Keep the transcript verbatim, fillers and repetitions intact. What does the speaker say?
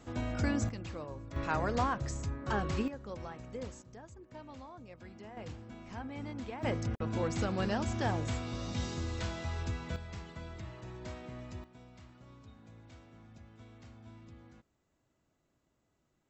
cruise control, power locks. A vehicle like this doesn't come along every day. Come in and get it before someone else does.